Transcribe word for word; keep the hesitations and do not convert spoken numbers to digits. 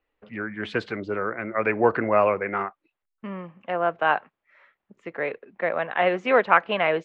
your your systems that are, and are they working well or are they not? Mm, I love that. It's a great, great one. I, as you were talking, I was